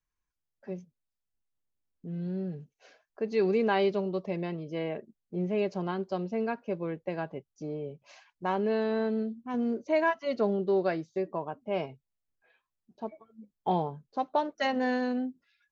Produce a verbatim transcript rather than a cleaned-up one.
그 음. 그지 우리 나이 정도 되면 이제 인생의 전환점 생각해 볼 때가 됐지. 나는 한 세 가지 정도가 있을 것 같아. 첫, 번- 어, 첫 번째는